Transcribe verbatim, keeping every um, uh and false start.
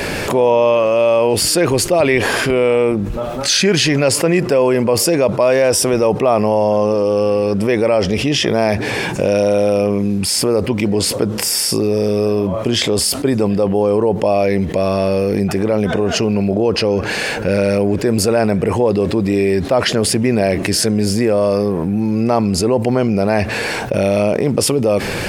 Vseh ostalih širših nastanitev in pa vsega pa je seveda v planu dve garažni hiši. Ne. Seveda tukaj bo spet prišlo s pridom, da bo Evropa in pa integralni proračun omogočal v tem zelenem prehodu tudi takšne vsebine, ki se mi zdijo nam zelo pomembne. Ne. In pa seveda